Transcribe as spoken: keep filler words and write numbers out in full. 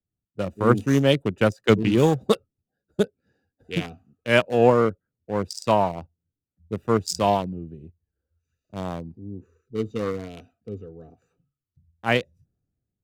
The first Oof. remake with Jessica Oof. Biel? Yeah. Eh, or or Saw, the first Saw movie. Um Oof. Those are, uh those are rough. I